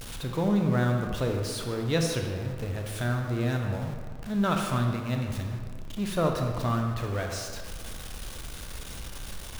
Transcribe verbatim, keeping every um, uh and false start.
after going round the place where yesterday they had found the animal, and not finding anything, he felt inclined to rest.